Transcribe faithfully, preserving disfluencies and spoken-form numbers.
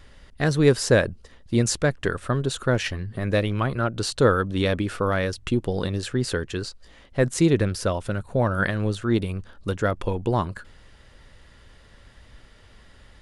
As we have said, the inspector, from discretion, and that he might not disturb the Abbé Faria's pupil in his researches, had seated himself in a corner and was reading Le Drapeau Blanc.